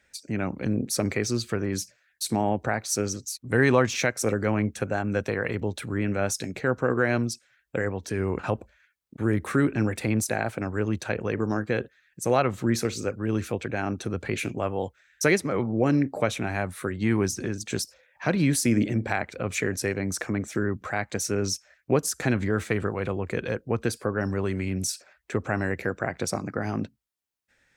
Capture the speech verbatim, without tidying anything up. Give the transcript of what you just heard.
You know, in some cases for these small practices, it's very large checks that are going to them that they are able to reinvest in care programs. They're able to help recruit and retain staff in a really tight labor market. It's a lot of resources that really filter down to the patient level. So I guess my one question I have for you is, is just, how do you see the impact of shared savings coming through practices? What's kind of your favorite way to look at, at what this program really means to a primary care practice on the ground?